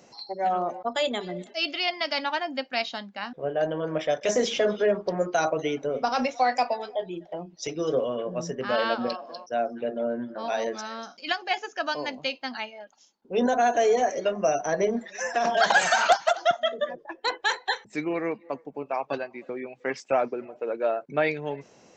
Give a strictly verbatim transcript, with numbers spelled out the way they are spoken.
Pero okey naman. So Adrian, nag-ano ka, nag-depression ka? Wala naman masyado. Kasi siyempre pumunta ako dito. Baka before ka pumunta dito? Siguro, oo. Kasi diba ah, ilang beses exam, gano'n, ng I E L T S. Ilang beses ka bang oo. nag-take ng I E L T S? Uy, nakakaya. Ilan ba? Anim? Siguro, pag pupunta ka pa lang dito, yung first struggle mo talaga, knowing home